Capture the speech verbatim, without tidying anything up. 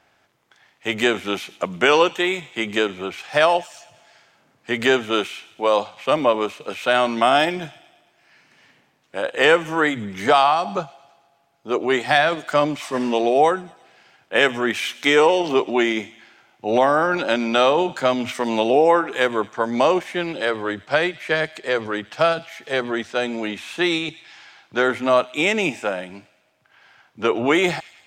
He gives us ability. He gives us health. He gives us, well, some of us, a sound mind. Uh, every job that we have comes from the Lord. Every skill that we learn and know comes from the Lord. Every promotion, every paycheck, every touch, everything we see, there's not anything that we